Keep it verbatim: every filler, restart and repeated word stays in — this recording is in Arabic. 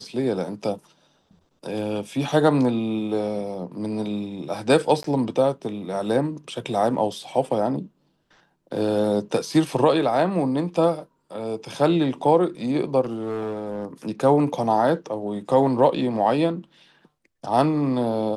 ليا لأ أنت آآ في حاجة من ال من الأهداف أصلًا بتاعة الإعلام بشكل عام أو الصحافة يعني، آآ التأثير في الرأي العام وإن أنت آآ تخلّي القارئ يقدر آه، يكوّن قناعات أو يكوّن رأي معيّن عن